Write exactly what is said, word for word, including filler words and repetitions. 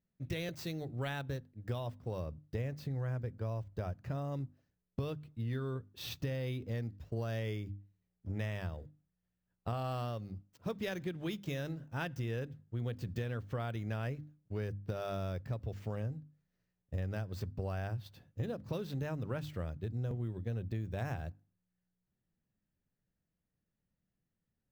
Dancing Rabbit Golf Club, dancing rabbit golf dot com. Book your stay and play now. Um, hope you had a good weekend. I did. We went to dinner Friday night with uh, a couple friends, and that was a blast. Ended up closing down the restaurant. Didn't know we were going to do that.